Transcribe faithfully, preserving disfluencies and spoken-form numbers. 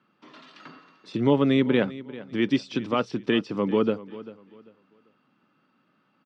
седьмого ноября две тысячи двадцать третьего года